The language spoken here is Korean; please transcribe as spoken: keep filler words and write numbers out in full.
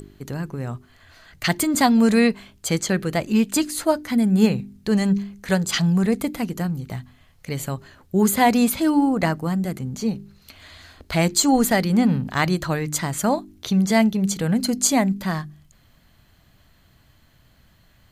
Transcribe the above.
기도 하고요. 같은 작물을 제철보다 일찍 수확하는 일 또는 그런 작물을 뜻하기도 합니다. 그래서 오사리 새우라고 한다든지 배추 오사리는 알이 덜 차서 김장김치로는 좋지 않다.